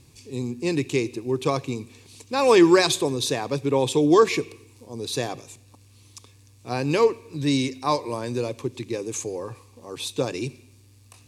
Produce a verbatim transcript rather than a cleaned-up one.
in, indicate that we're talking not only rest on the Sabbath, but also worship on the Sabbath. Uh, note the outline that I put together for our study.